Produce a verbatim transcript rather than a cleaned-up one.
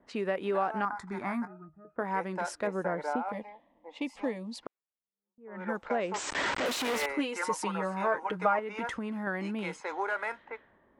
to you that you ought not to be angry with her for having discovered our secret. She proves, here in her place, that she is pleased to see your heart divided between her and me.